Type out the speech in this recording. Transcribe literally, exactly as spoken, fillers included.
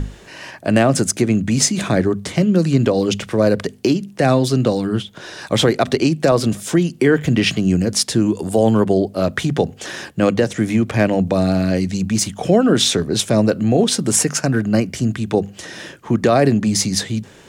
announced it's giving B C Hydro ten million dollars to provide up to eight thousand dollars, or sorry, up to eight thousand free air conditioning units to vulnerable uh, people. Now, a death review panel by the B C Coroner's Service found that most of the six hundred nineteen people who died in B C's heat